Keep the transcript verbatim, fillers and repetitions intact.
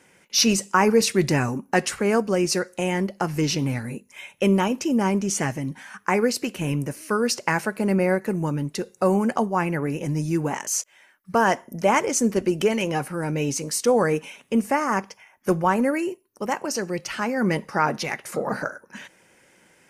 She's Iris Rideau, a trailblazer and a visionary. In nineteen ninety-seven, Iris became the first African-American woman to own a winery in the U S. But that isn't the beginning of her amazing story. In fact, the winery, well, that was a retirement project for her.